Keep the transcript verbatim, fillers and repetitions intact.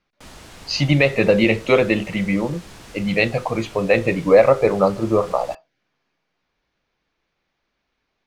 Si dimette da direttore del "Tribune" e diventa corrispondente di guerra per un altro giornale.